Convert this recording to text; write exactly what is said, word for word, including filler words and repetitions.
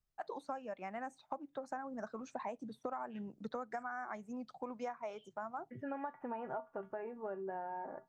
وقت قصير. يعني انا صحابي بتوع ثانوي ما دخلوش في حياتي بالسرعه اللي بتوع الجامعه عايزين يدخلوا بيها حياتي، فاهمه؟ بس ان هم اجتماعيين اكتر طيب ولا